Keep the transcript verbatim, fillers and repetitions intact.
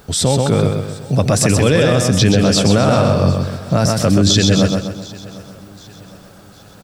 On sent qu'on va passer le relais, hein, cette génération-là, euh, ah, cette fameuse génération.